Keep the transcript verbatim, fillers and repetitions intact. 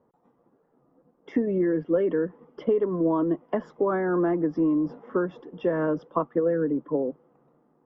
Two years later, Tatum won Esquire magazine's first jazz popularity poll.